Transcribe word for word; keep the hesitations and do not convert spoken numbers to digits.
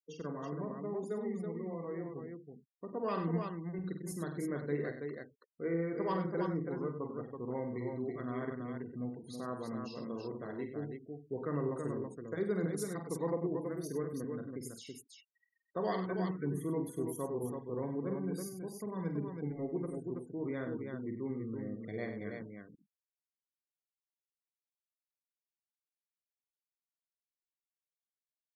عشرة مع المرضى وزاويهم اللي هو قرايبهم. فطبعا ممكن تسمع كلمة تضايقك. طبعا انت لازم تتردد باحترام بهدوء. انا عارف ان عندك موقف صعب، انا مش هقدر ارد عليكم وكان الله في العون. فاذا انت تسحب غضبه وفي نفس الوقت ما تنفذش. طبعا طبعا تنفرد في صبر واحترام، وده من الصفات طبعا اللي بتكون موجودة في الدكتور يعني بدون كلام يعني.